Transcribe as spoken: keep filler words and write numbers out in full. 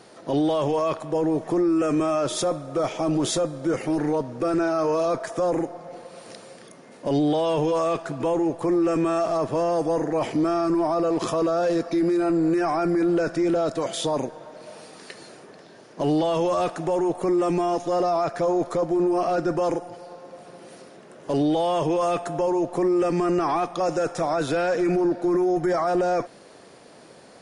الله أكبر كلما سبح مسبح ربنا وأكثر. الله أكبر كلما أفاض الرحمن على الخلائق من النعم التي لا تحصر. الله أكبر كلما طلع كوكب وأدبر. الله أكبر كلما انعقدت عزائم القلوب على